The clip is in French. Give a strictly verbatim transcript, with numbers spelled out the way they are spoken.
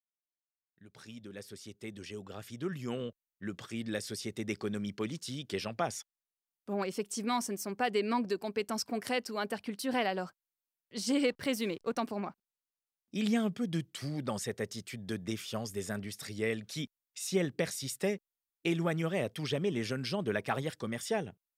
Le prix de la Société de géographie de Lyon, le prix de la Société d'économie politique, et j'en passe. Bon, effectivement, ce ne sont pas des manques de compétences concrètes ou interculturelles, alors. J'ai présumé, autant pour moi. Il y a un peu de tout dans cette attitude de défiance des industriels qui, si elle persistait, éloignerait à tout jamais les jeunes gens de la carrière commerciale.